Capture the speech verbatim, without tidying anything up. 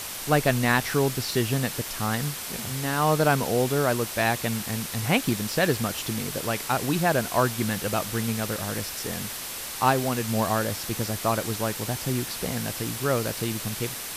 like a natural decision at the time. Yeah. Now that I'm older, I look back, and, and, and Hank even said as much to me, that like I, we had an argument about bringing other artists in. I wanted more artists because I thought it was like, well, that's how you expand, that's how you grow, that's how you become capable.